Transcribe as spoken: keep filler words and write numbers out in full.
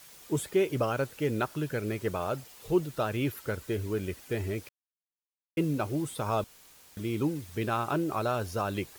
उसके इबारत के नक़्ल करने के बाद खुद तारीफ़ करते हुए लिखते हैं कि इन्नहु सहाब लीलुम बिनाअन अला ज़ालिक